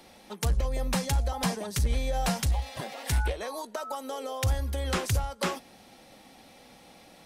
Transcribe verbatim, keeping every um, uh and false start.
El cuarto bien bellaca me decía que le gusta cuando lo entro y lo saco.